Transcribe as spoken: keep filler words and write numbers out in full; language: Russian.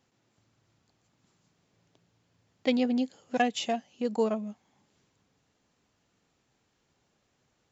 дневник врача егорова